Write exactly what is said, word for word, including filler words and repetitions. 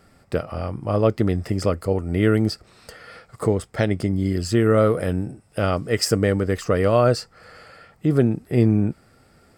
Um, I liked him in things like Golden Earrings, of course, Panic in Year Zero, and um, X the Man with X-Ray Eyes. Even in